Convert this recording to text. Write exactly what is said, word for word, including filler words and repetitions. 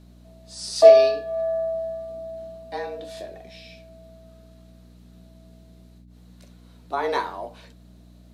C, and finish. By now,